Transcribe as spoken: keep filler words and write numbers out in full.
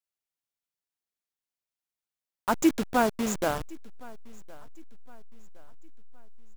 А ты тупая пизда.